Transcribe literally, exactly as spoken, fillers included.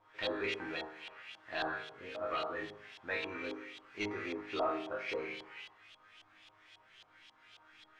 television, uh, about the, making the interview fly, that's all.